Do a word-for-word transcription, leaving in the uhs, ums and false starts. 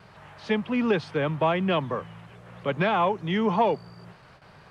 Simply list them by number. But now, new hope.